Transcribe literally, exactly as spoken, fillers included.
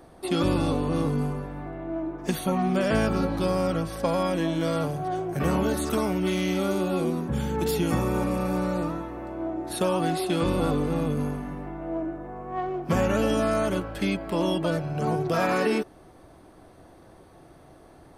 You, if I'm ever gonna fall in love, I know it's gonna be you. It's you, so it's you. Met a lot of people, but nobody